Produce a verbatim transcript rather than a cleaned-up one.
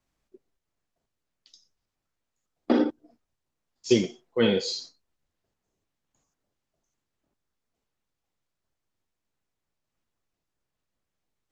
Sim, conheço.